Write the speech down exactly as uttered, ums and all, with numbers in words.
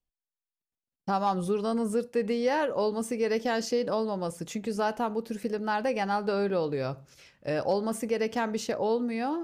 Tamam, zurnanın zırt dediği yer olması gereken şeyin olmaması. Çünkü zaten bu tür filmlerde genelde öyle oluyor. Ee, olması gereken bir şey olmuyor.